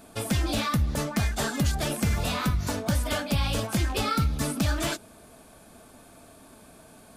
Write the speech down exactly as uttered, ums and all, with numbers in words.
Земля, потому что земля поздравляет тебя с днем рождения.